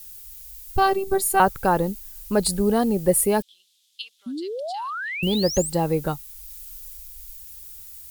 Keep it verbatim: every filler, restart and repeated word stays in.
ਭਾਰੀ ਬਰਸਾਤ ਕਾਰਨ ਮਜ਼ਦੂਰਾਂ ਨੇ ਦੱਸਿਆ ਕਿ ਇਹ ਪ੍ਰੋਜੈਕਟ ਚਾਰ ਮਹੀਨੇ ਲਟਕ ਜਾਵੇਗਾ।